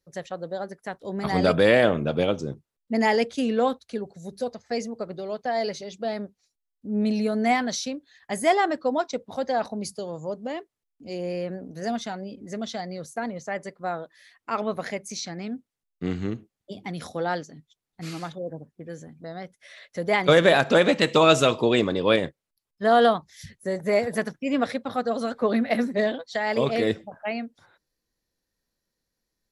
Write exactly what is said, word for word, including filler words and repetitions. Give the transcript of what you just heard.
רוצה אפשר לדבר על זה קצת, או מנהלי... אנחנו נדבר, נדבר על זה. מנהלי קהילות, כאילו קבוצות הפייסבוק הגדולות האלה, שיש בהם מיליוני אנשים, אז אלה המקומות שפחות אנחנו מסתובבות בהם, וזה מה שאני, זה מה שאני עושה, אני עושה את זה כבר ארבע וחצי שנים, אני חולה על זה, אני ממש אוהבת את התפקיד הזה, באמת, אתה יודע... את אוהבת את אור הזרקורים, אני רואה. לא, לא, זה התפקיד עם הכי פחות אור זרקורים ever, שהיה לי ever בחיים.